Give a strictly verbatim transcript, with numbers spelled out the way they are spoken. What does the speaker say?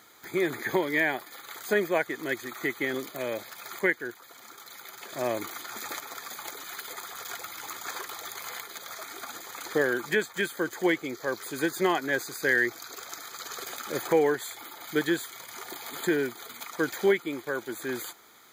pin going out. Seems like it makes it kick in uh, quicker. Um, for just just for tweaking purposes. It's not necessary, of course, but just to for tweaking purposes.